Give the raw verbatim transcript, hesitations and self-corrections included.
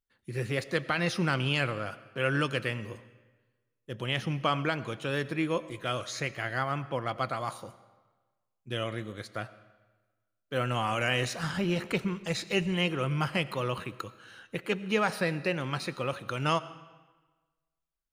Y te decía, este pan es una mierda, pero es lo que tengo. Le ponías un pan blanco hecho de trigo y claro, se cagaban por la pata abajo de lo rico que está. Pero no, ahora es, ay, es que es, es, es negro, es más ecológico. Es que lleva centeno, es más ecológico. No.